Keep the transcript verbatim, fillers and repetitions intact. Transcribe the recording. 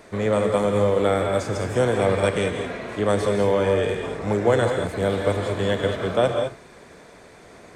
Me iba notando la, las sensaciones, la verdad que iban siendo eh, muy buenas, que al final el plazo se tenía que respetar.